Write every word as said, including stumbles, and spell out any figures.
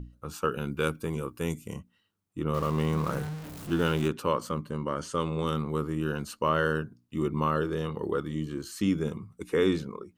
a certain depth in your thinking. You know what I mean? Like, you're going to get taught something by someone, whether you're inspired, you admire them, or whether you just see them occasionally.